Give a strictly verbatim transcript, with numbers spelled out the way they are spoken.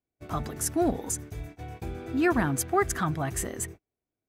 public schools, year-round sports complexes,